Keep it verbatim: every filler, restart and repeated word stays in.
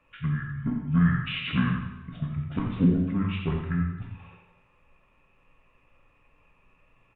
leads to, if we can click forward please, thank you.